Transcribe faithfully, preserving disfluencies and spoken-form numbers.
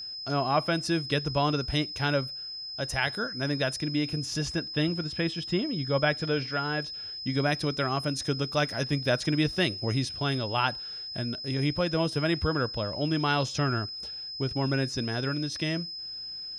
you know, offensive, get the ball into the paint kind of attacker, and I think that's going to be a consistent thing for this Pacers team. You go back to those drives, you go back to what their offense could look like. I think that's going to be a thing where he's playing a lot, and you know, he played the most of any perimeter player. Only Miles Turner with more minutes than Mathurin in this game.